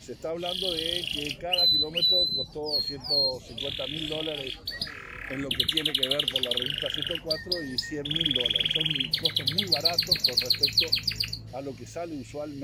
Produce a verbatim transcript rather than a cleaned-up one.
Se está hablando de que cada kilómetro costó ciento cincuenta mil dólares en lo que tiene que ver por la revista ciento cuatro y cien mil dólares. Son costos muy baratos con respecto a lo que sale usualmente.